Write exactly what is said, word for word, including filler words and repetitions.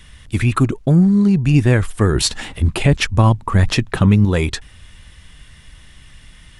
If he could only be there first and catch Bob Cratchit coming late.